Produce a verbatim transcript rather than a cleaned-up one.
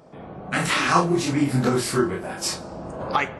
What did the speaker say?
And how would you even go through with that? I